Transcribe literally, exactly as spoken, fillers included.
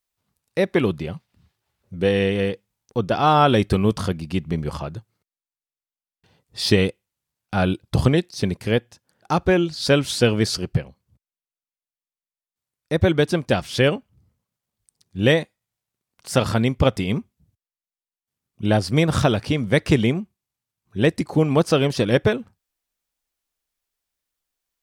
אפל הודיע, בהודעה לעיתונות חגיגית במיוחד, שעל תוכנית שנקראת אפל Self-Service Repair. אפל בעצם תאפשר לצרכנים פרטיים להזמין חלקים וכלים לתיקון מוצרים של אפל